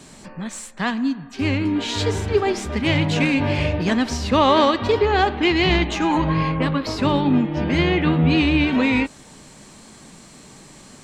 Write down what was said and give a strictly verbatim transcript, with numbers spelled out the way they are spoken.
Настанет день счастливой встречи, я на все тебе отвечу, и обо всем тебе, любимый.